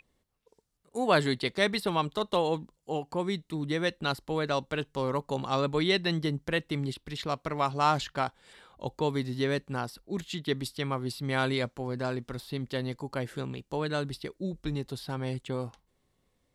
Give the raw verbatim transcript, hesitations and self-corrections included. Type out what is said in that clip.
Uvažujte, keby som vám toto o, o kovidu devätnásť povedal pred pol rokom, alebo jeden deň predtým, než prišla prvá hláška o kovid devätnásť, určite by ste ma vysmiali a povedali, prosím ťa, nekúkaj filmy. Povedali by ste úplne to samé, čo